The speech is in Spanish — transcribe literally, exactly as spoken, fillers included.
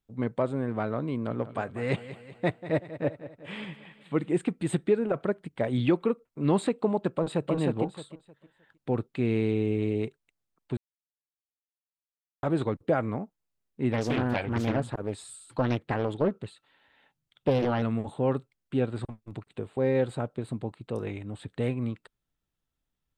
me paso en el balón y no lo pasé. Porque es que pi- se pierde la práctica. Y yo creo, no sé cómo te pase a ti en el box, porque sabes golpear, ¿no? Y de Sí, alguna claro que manera sí. sabes conectar los golpes. Pero a lo mejor pierdes un poquito de fuerza, pierdes un poquito de, no sé, técnica.